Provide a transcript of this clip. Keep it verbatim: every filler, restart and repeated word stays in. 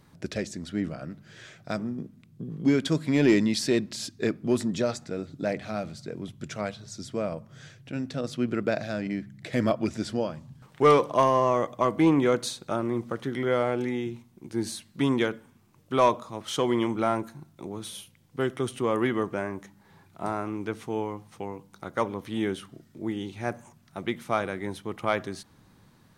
the tastings we ran. Um, we were talking earlier and you said it wasn't just a late harvest, it was botrytis as well. Do you want to tell us a wee bit about how you came up with this wine? Well, our, our vineyards, and in particularly this vineyard block of Sauvignon Blanc, was very close to a riverbank, and therefore for a couple of years we had a big fight against botrytis.